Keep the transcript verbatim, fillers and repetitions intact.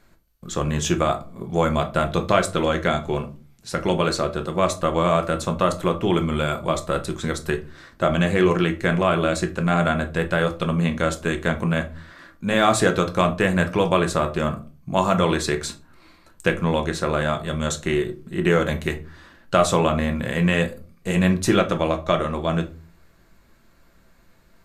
se on niin syvä voima, että tämä on taistelua ikään kuin sitä globalisaatiota vastaan. Voi ajatella, että se on taistelua tuulimyllyjä vastaan, että yksinkertaisesti tämä menee heiluriliikkeen lailla ja sitten nähdään, että ei tämä johtanut mihinkään. Sitten ikään kuin ne, ne asiat, jotka on tehneet globalisaation mahdollisiksi teknologisella ja, ja myöskin ideoidenkin tasolla, niin ei ne, ei ne nyt sillä tavalla kadonnut, vaan nyt